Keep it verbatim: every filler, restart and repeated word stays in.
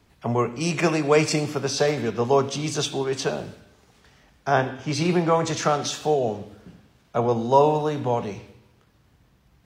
And we're eagerly waiting for the Savior. The Lord Jesus will return. And he's even going to transform our lowly body